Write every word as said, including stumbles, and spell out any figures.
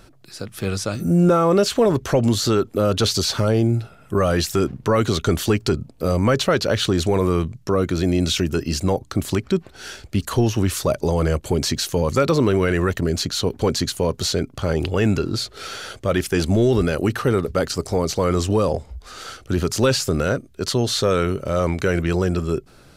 Is that fair to say? No, and that's one of the problems that uh, Justice Hayne raised, that brokers are conflicted. Uh, Mates Rates actually is one of the brokers in the industry that is not conflicted because we flatline our zero point six five. That doesn't mean we only recommend zero point six five percent paying lenders, but if there's more than that, we credit it back to the client's loan as well. But if it's less than that, it's also um, going to be a lender that